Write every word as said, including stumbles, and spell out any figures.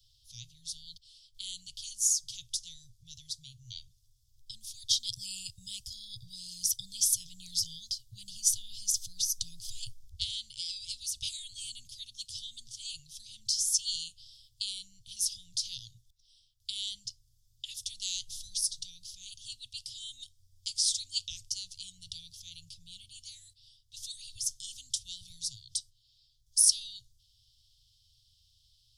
five years old, and the kids kept their mother's maiden name. Unfortunately, Michael was only seven years old when he saw his first dogfight, and it, it was apparently an incredibly common thing for him to see in his hometown. And after that first dogfight, he would become extremely active in the dogfighting community there before he was even twelve years old. So,